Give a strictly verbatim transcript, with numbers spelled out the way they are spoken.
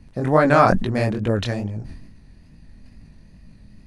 "And why not?" demanded D'Artagnan.